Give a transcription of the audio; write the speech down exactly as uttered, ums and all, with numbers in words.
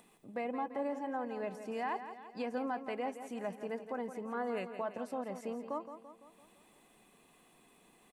ver materias en la universidad y esas materias, si las tienes por encima de cuatro sobre cinco,